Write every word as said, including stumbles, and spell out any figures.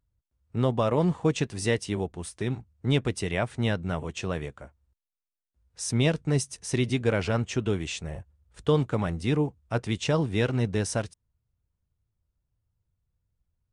Но барон хочет взять его пустым, не потеряв ни одного человека. Смертность среди горожан чудовищная, в тон командиру отвечал верный де Сартье.